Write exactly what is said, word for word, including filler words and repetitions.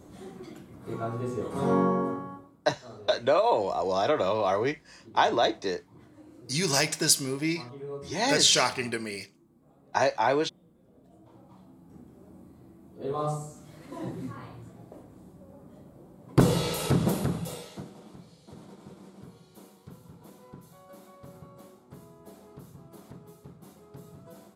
っていう感じですよ。No, well, I don't know. Are we? I liked it. You liked this movie? Yes. That's shocking to me. I I was.